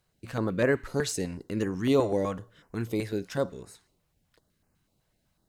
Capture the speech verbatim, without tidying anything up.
become a better person in the real world when faced with troubles.